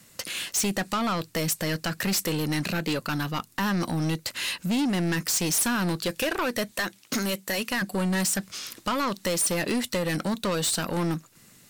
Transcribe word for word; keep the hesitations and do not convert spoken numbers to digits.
siitä palautteesta, jota kristillinen radiokanava M on nyt viimemmäksi saanut. Ja kerroit, että, että ikään kuin näissä palautteissa ja yhteydenotoissa on